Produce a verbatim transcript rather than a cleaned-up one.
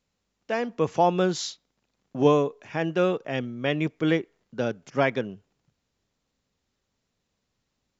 ten performers will handle and manipulate the dragon